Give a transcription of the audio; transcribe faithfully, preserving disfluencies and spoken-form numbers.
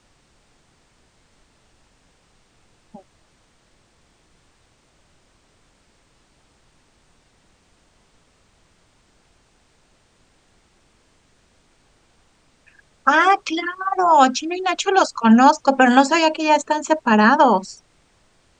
Ah, claro, Chino y Nacho los conozco, pero no sabía que ya están separados.